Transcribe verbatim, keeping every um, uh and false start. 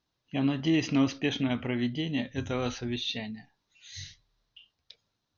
Я надеюсь на успешное проведение этого совещания.